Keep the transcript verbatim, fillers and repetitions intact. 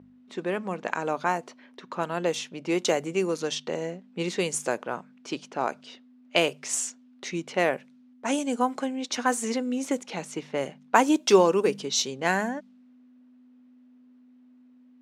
یوتیوبر مورد علاقت تو کانالش ویدیو جدیدی گذاشته، میری تو اینستاگرام، تیک تاک، اکس، توییتر، بعد یه نگاه می‌کنی می‌بینی چقدر زیر میزت کثیفه، بعد یه جارو بکشی، نه؟